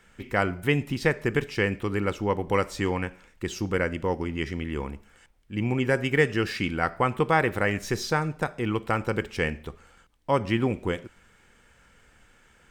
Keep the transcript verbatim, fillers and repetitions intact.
circa il ventisette per cento della sua popolazione, che supera di poco i dieci milioni. L'immunità di gregge oscilla a quanto pare fra il sessanta e l'ottanta per cento. Oggi dunque